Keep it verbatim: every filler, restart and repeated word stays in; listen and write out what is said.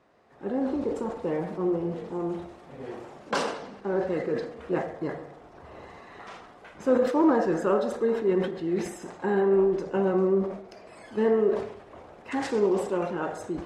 I don't think it's up there on the... Um, oh, okay, good. Yeah, yeah. So the format is, I'll just briefly introduce, and um, then Catherine will start out speaking,